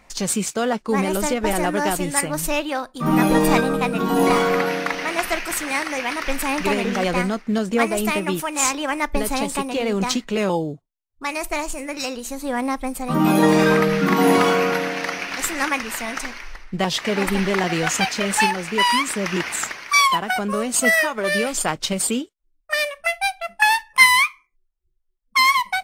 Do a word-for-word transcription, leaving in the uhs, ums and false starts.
Chasistola me los lleve a la verga, dicen. Algo serio y van a pensar en Canelita. Van a estar cocinando y van a pensar en Canelita. Nos dio van a estar en un funeral y van a pensar en Canelita. Quiere un chicle o... Van a estar haciendo el delicioso y van a pensar en Canelita. Es una maldición, che. Dash Kerubin de la diosa Chessy nos dio quince bits. ¿Para cuando ese cover diosa Chessy?